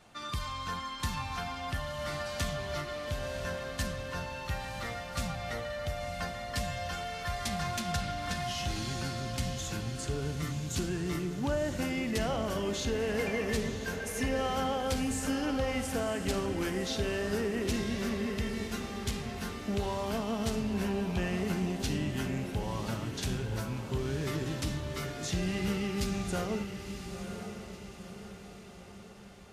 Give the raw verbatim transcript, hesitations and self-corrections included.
醉为了谁？相思泪洒又为谁？往日美景化成灰，今早已。